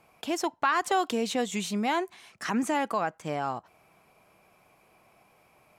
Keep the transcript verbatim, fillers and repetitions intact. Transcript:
계속 빠져 계셔 주시면 감사할 것 같아요.